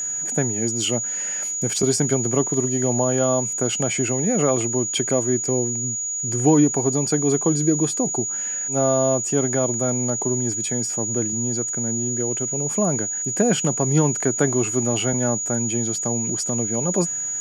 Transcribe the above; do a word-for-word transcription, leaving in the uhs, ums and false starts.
Faktem jest, że w tysiąc dziewięćset czterdziestym piątym roku drugiego maja też nasi żołnierze, aż było ciekawiej, to dwoje pochodzącego z okolic Białegostoku na Tiergarten, na kolumnie zwycięstwa w Berlinie zatknęli biało-czerwoną flagę. I też na pamiątkę tegoż wydarzenia ten dzień został ustanowiony.